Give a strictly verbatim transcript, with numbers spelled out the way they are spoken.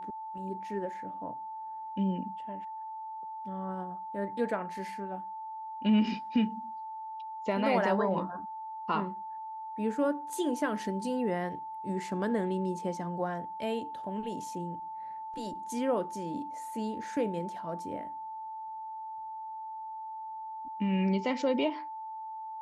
不一致的时候嗯产生。啊，又又长知识了。嗯，行，那你那我来再问我。问你吧。嗯，好，比如说镜像神经元与什么能力密切相关？A. 同理心，B. 肌肉记忆，C. 睡眠调节。嗯，你再说一遍。